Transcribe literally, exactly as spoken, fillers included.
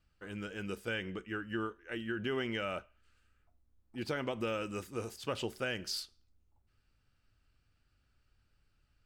in the in the thing, but you're you're you're doing uh you're talking about the the, the special thanks.